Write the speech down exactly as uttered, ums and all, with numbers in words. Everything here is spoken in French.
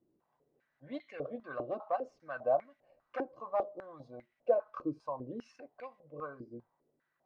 huit rue de la Rapace Madame, quatre-vingt-onze, quatre cent dix, Corbreuse